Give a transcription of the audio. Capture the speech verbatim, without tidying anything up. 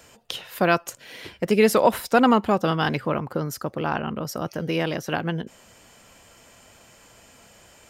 För att jag tycker det är så ofta när man pratar med människor om kunskap och lärande och så, att en del är sådär, men